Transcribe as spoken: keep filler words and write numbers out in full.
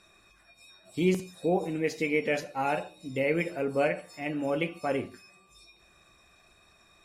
His co-investigators are David Albert and Maulik Parikh.